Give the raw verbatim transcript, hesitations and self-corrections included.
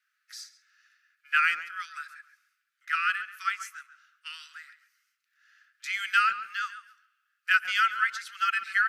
nine through eleven, God invites them all in. Do you not know that the unrighteous will not inherit